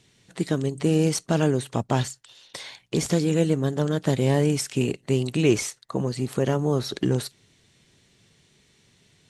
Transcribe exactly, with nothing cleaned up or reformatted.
Prácticamente es para los papás. Esta llega y le manda una tarea de, que de inglés, como si fuéramos los